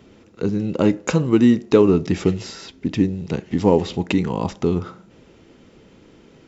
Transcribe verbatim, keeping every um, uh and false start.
as in I can't really tell the difference between like before I was smoking or after